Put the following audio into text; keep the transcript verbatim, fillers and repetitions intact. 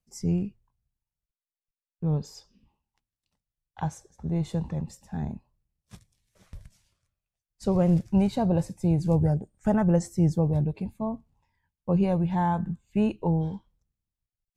See, plus acceleration times time. So when initial velocity is what we are, final velocity is what we are looking for. But here we have V O